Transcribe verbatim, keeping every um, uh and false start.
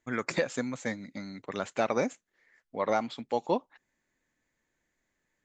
lo que hacemos en, en- por las tardes, guardamos un poco